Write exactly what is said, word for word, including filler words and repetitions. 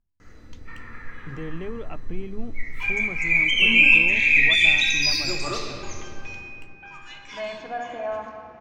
nder lewru aprilu fuu masihanko'en ɗo waɗa lamar